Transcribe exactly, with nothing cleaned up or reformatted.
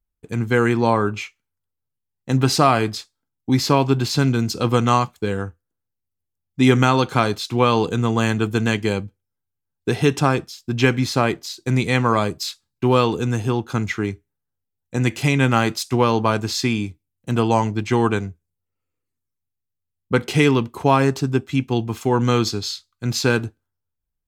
and very large. And besides, we saw the descendants of Anak there. The Amalekites dwell in the land of the Negeb. The Hittites, the Jebusites, and the Amorites dwell in the hill country, and the Canaanites dwell by the sea and along the Jordan. But Caleb quieted the people before Moses and said,